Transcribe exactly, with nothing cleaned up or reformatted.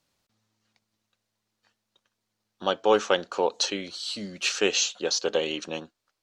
My boyfriend caught two huge fish yesterday evening.